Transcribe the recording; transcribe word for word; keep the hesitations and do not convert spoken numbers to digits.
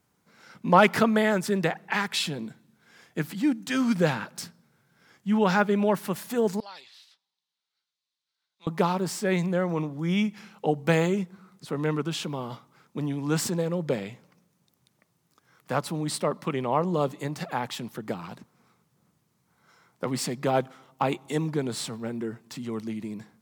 my commands into action, if you do that, you will have a more fulfilled life. What God is saying there, when we obey, so remember the Shema, when you listen and obey, that's when we start putting our love into action for God. That we say, God, I am going to surrender to your leading.